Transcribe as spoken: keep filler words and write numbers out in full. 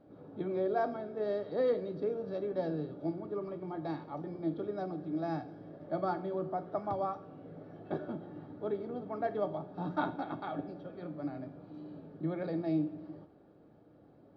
இவங்க எல்லாமே வந்து ஏய் நீ செய்வது சரி கிடையாது, உன் மூஞ்சில் முளைக்க மாட்டேன் அப்படின்னு நீ சொல்லியிருந்தான்னு வச்சுங்களேன், ஏப்பா நீ ஒரு பத்தம்மா வா, ஒரு இருபது பொண்டாட்டி வாப்பா அப்படின்னு சொல்லியிருப்பேன் நான். இவர்கள் என்னை